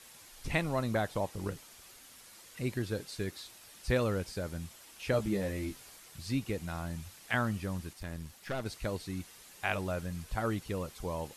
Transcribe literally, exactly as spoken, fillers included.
ten running backs off the rip. Akers at six, Taylor at seven, Chubby at eight, Zeke at nine, Aaron Jones at ten, Travis Kelce at eleven, Tyreek Hill at twelve,